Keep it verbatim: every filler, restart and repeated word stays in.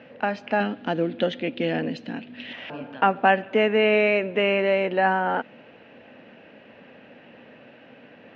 hasta adultos que quieran estar. Aparte de, de la